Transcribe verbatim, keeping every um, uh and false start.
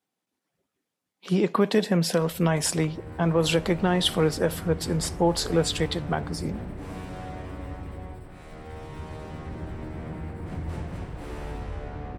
He acquitted himself nicely and was recognized for his efforts in Sports Illustrated magazine.